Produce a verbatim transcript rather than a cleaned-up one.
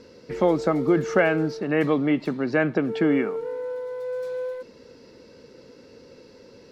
Some good friends enabled me to present them to you.